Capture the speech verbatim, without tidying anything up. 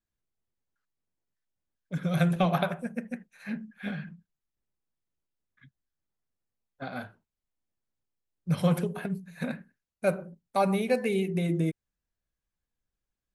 วันต่อวันอ่าโดนทุกวันแต่ตอนนี้ก็ดีดีดี